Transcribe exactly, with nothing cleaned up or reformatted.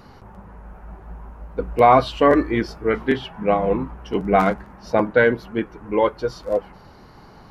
The plastron is reddish brown to black, sometimes with blotches of yellow.